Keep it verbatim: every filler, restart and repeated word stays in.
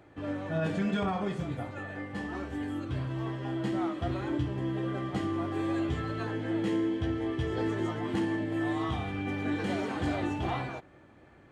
어, 증정하고 있습니다.